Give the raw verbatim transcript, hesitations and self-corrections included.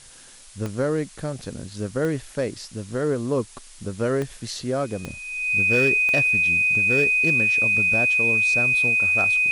the very countenance, the very face, the very look, the very physiognomy, the very effigy, the very image of the bachelor Samson Carrasco.